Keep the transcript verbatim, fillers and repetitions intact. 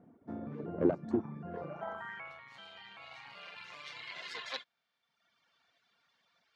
Elle a tout.